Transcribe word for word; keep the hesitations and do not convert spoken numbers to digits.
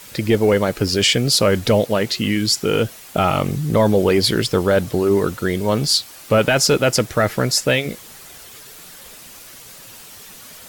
to give away my position, so I don't like to use the um, normal lasers, the red, blue, or green ones. But that's a, that's a preference thing.